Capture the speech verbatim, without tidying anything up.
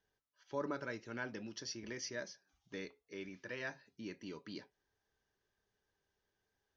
Forma tradicional de muchas iglesias de Eritrea y Etiopía.